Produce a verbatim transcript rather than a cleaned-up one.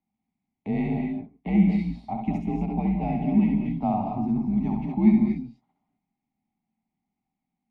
É, é isso, a questão da qualidade. Eu lembro de estar fazendo um milhão de coisas